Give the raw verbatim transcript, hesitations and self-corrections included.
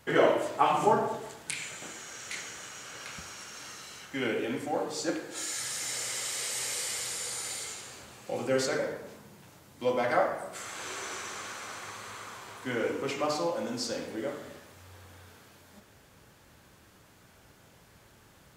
Here we go. Out and forward. Good. In four. Sip. Hold it there a second. Blow it back out. Good. Push muscle and then sing. Here we go.